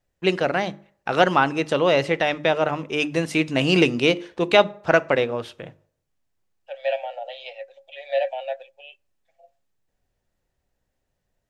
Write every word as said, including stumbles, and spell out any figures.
Blink कर रहे हैं। अगर मान के चलो ऐसे टाइम पे अगर हम एक दिन सीट नहीं लेंगे तो क्या फर्क पड़ेगा उस पर? सर मेरा मानना ना ये है, बिल्कुल ही मेरा मानना बिल्कुल।